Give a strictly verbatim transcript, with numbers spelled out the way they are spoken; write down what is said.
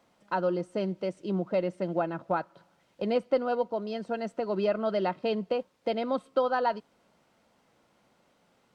adolescentes y mujeres en Guanajuato. En este nuevo comienzo, en este gobierno de la gente, tenemos toda la